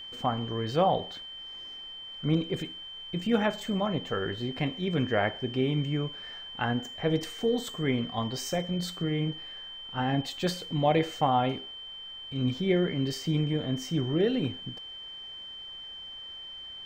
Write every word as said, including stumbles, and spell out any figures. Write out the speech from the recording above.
final result. I mean, if if you have two monitors, you can even drag the game view and have it full screen on the second screen and just modify in here in the scene view and see really